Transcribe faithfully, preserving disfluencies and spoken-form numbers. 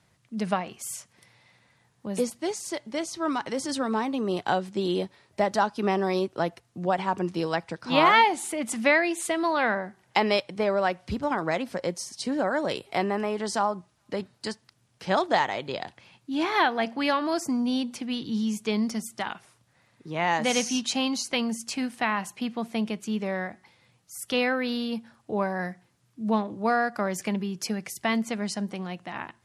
device. Was is this this remi- this is reminding me of the that documentary, like What Happened to the Electric Car? Yes, it's very similar. And they they were like, people aren't ready for it. It's too early. And then they just all they just killed that idea. Yeah, like we almost need to be eased into stuff. Yes. That if you change things too fast, people think it's either scary or won't work or is going to be too expensive or something like that.